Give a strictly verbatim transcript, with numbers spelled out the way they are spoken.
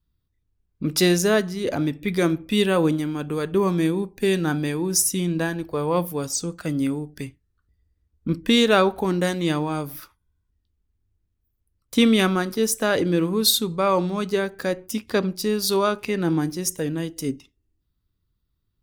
Mchezaji amepiga mpira wenye madoadoa meupe na meusi ndani kwa wavu wa soka nyeupe. Mpira uko ndani ya wavu. Timu ya Manchester imeruhusu bao moja katika mchezo wake na Manchester United.